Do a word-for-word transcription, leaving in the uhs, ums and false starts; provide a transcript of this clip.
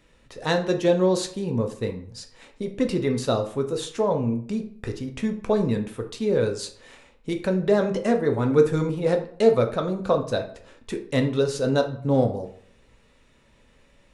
and the general scheme of things. He pitied himself with a strong, deep pity too poignant for tears. He condemned everyone with whom he had ever come in contact to endless and abnormal